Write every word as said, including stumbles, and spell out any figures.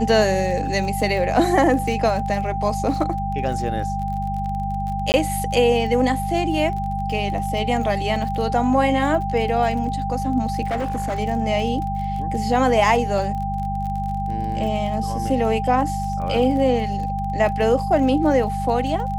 De, de mi cerebro, así cuando está en reposo. ¿Qué canción es? Es eh, de una serie, que la serie en realidad no estuvo tan buena, pero hay muchas cosas musicales que salieron de ahí, ¿Mm? que se llama The Idol. Mm, eh, no, no sé me... si lo ubicas. Es del, la produjo el mismo de Euphoria,